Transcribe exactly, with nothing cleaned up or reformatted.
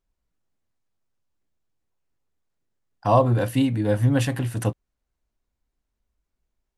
اه بيبقى فيه بيبقى فيه مشاكل في